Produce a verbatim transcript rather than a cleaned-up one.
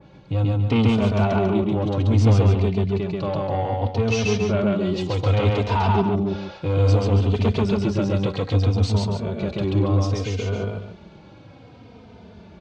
ilyen tényfeltáró riport, hogy mi zajlik egyébként a, a térségben, ugye egyfajta rejtett háború zajlott, ugye kétezer-tizennégy-kétezer-huszonkettő Luhanszk és